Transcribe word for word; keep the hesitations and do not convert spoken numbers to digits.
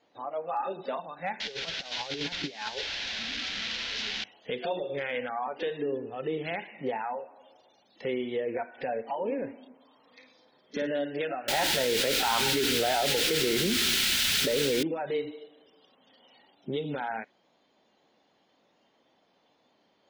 Họ đâu có ở chỗ họ hát được, bắt đầu họ đi hát dạo. Thì có một ngày nọ trên đường họ đi hát dạo thì gặp trời tối rồi, cho nên cái đoàn hát này phải tạm dừng lại ở một cái điểm để nghỉ qua đêm. Nhưng mà